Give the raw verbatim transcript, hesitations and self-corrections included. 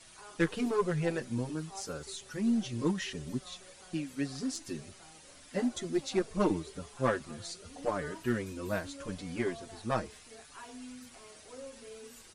There came over him at moments a strange emotion which he resisted, and to which he opposed the hardness acquired during the last twenty years of his life.